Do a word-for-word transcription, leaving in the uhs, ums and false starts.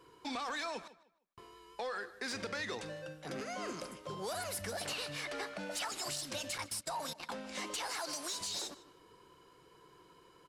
Mario? Or is it the bagel? Mmm, the worm's good. Tell Yoshi bedtime story now. Tell how Luigi...